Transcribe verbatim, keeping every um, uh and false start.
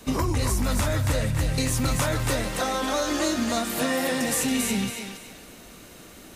It's my birthday, it's my birthday, I'ma live my fantasy.